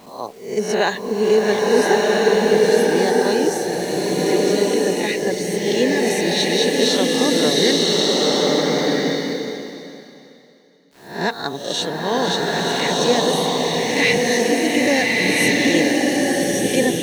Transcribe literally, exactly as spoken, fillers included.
آه، أنتِ بقى احكمي إيه البسبوسة تغسليها كويس، تحطيها كده تحت بسكينة بس ما تشيليش القشرة الخضرا منها. لأ ما تقشريهاش، أنتِ هتفتحيها بس تحت خفيفة كده بالسكينة، السكينة